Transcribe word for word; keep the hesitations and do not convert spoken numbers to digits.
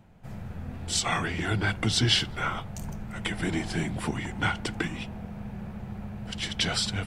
Sorry you're in that position now. I'd give anything for you not to be. But you just have